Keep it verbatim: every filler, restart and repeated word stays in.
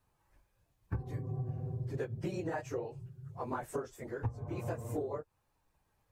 to, to the B natural on my first finger. So B flat four.